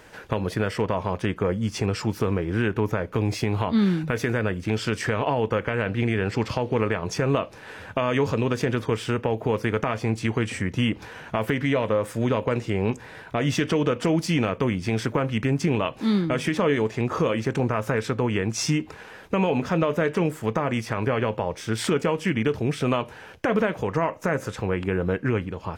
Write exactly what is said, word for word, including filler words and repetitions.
那我们现在说到哈，这个疫情的数字每日都在更新哈，嗯，但现在呢已经是全澳的感染病例人数超过了两千了，呃，有很多的限制措施，包括这个大型集会取缔啊，非必要的服务要关停啊，一些州的州际呢都已经是关闭边境了，嗯，啊，学校也有停课，一些重大赛事都延期。那么我们看到，在政府大力强调要保持社交距离的同时呢，戴不戴口罩再次成为一个人们热议的话题。